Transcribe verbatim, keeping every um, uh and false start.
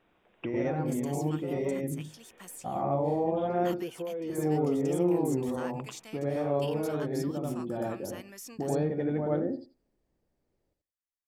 Era Ist das wirklich tatsächlich passiert? Habe ich Atlas wirklich diese ganzen Fragen gestellt, die ihm so absurd vorgekommen sein müssen, dass...